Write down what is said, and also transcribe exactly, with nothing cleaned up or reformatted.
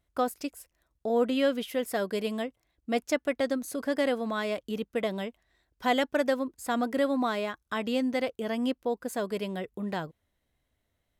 Acoustics, audio visual സൗകര്യങ്ങൾ, മെച്ചപ്പെട്ടതും സുഖകരവുമായ ഇരിപ്പിടങ്ങൾ, ഫലപ്രദവും സമഗ്രവുമായ അടിയന്തര ഇറങ്ങിപ്പോക്ക് സൗകര്യങ്ങൾ ഉണ്ടാകും.